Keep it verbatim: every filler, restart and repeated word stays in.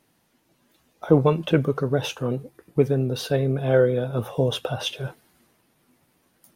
I want to book a restaurant within the same area of horse pasture.